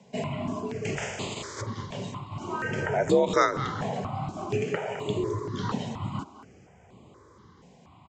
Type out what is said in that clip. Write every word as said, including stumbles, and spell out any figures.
来多看。